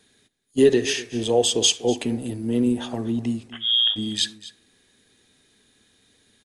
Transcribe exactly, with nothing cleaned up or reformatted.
Yiddish is also spoken in many Haredi communities.